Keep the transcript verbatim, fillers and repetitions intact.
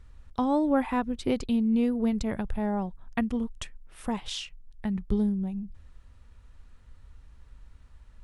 All were habited in new winter apparel and looked fresh and blooming.